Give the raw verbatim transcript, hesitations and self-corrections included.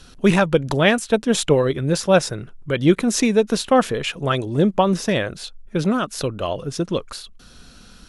We have but glanced at their story in this lesson, but you can see that the starfish lying limp on the sands is not so dull as it looks.